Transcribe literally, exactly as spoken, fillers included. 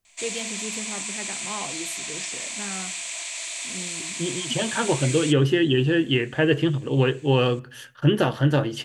对电视机这块不太感冒，意思就是那。嗯，以以前看过很多，有些有些也拍的挺好的。我我很早很早以前